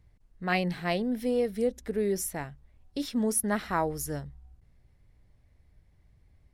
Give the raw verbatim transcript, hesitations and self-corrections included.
Mein Heimweh wird größer. Ich muss nach Hause.